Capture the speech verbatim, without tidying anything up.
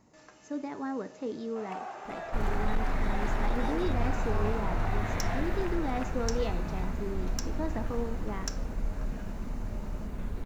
So that one will take you like like twenty-one times, but you do it very slowly like this. Everything do very slowly and gently because the whole yeah